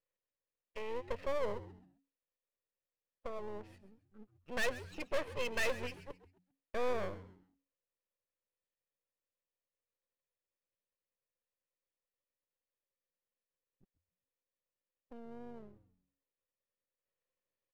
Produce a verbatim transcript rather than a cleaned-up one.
Eita, falou. Falou assim. Mas, tipo assim, mas isso... Ah. Hum.